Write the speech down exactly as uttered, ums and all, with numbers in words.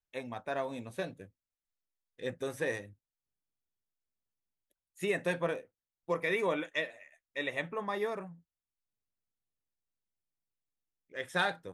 en matar a un inocente. Entonces, sí, entonces, por- porque digo, el, el- el ejemplo mayor, exacto.